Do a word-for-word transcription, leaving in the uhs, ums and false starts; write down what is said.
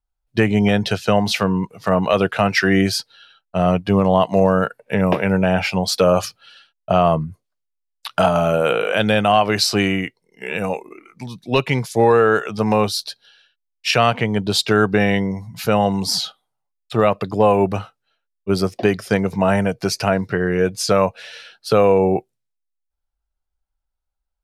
digging into films from, from other countries, uh, doing a lot more, you know, international stuff. Um, uh, and then obviously, you know, l- looking for the most shocking and disturbing films throughout the globe was a big thing of mine at this time period. So, so